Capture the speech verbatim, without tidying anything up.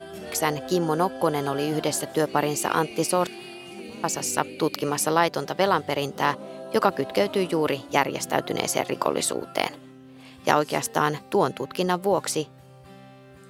Kimmo Nokkonen oli yhdessä työparinsa Antti Sortassa tutkimassa laitonta velanperintää, joka kytkeytyy juuri järjestäytyneeseen rikollisuuteen. Ja oikeastaan tuon tutkinnan vuoksi